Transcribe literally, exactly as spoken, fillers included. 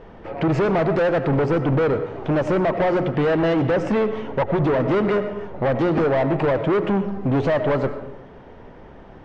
Tulisema hatutaweka tumbo zetu mbele. Tunasema kwanza tupeane industry, wakuje wajenge, wajenge waandike watu wetu, ndio sasa tuanze